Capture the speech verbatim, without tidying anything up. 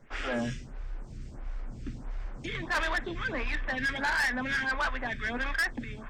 Yeah. You didn't tell me what you wanted. You said number nine. Number nine what? We got grilled and crispy.